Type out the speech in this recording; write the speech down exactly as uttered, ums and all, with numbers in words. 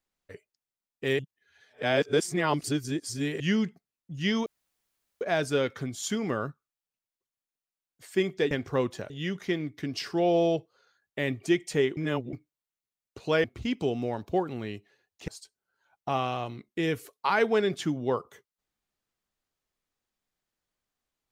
It, uh, das you you as a consumer think that you can protest. You can control and dictate. You know, play people. More importantly, um, if I went into work